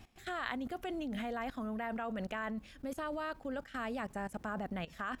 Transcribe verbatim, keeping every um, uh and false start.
ค่ะอันนี้ก็เป็นหนึ่งไฮไลท์ของโรงแรมเราเหมือนกันไม่ทราบว่าคุณลูกค้าอยากจะสปาแบบไหนคะ